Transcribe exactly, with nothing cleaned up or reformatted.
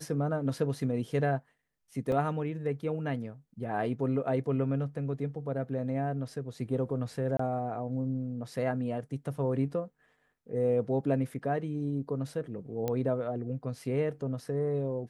semana, no sé, pues si me dijera, si te vas a morir de aquí a un año, ya ahí por lo, ahí por lo menos tengo tiempo para planear, no sé, pues si quiero conocer a, a un, no sé, a mi artista favorito, eh, puedo planificar y conocerlo, o ir a algún concierto, no sé, o